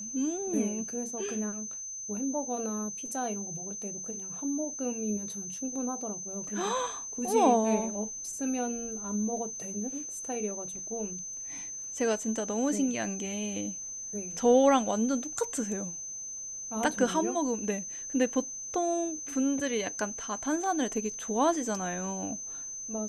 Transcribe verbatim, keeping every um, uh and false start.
네, 음, 그래서 그냥 뭐 햄버거나 피자 이런 거 먹을 때도 그냥 한 모금이면 저는 충분하더라고요. 그냥 굳이 네, 어머. 없으면 안 먹어도 되는 스타일이어가지고 제가 진짜 너무 네, 신기한 게 네. 저랑 완전 똑같으세요. 아, 딱 그 한 정말요? 모금, 네. 근데 보통 분들이 약간 다 탄산을 되게 좋아하시잖아요.